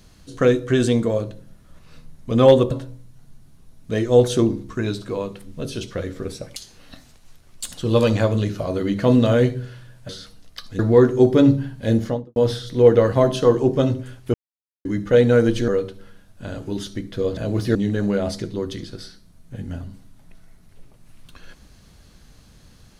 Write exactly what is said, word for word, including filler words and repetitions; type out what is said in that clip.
praising God. When all the they also praised God. Let's just pray for a second. So, loving Heavenly Father, we come now as your word open in front of us. Lord, our hearts are open. We pray now that your word uh, will speak to us. And with your new name we ask it, Lord Jesus. Amen.